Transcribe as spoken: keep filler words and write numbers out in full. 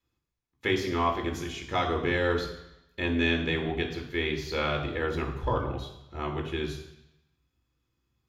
facing off against the Chicago Bears, and then they will get to face uh, the Arizona Cardinals, uh, which is